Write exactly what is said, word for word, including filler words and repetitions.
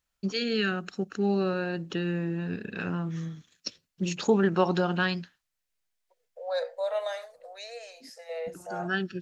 Idée à propos euh, de, euh, du trouble borderline. Ouais, borderline, oui, c'est ça. Borderline peut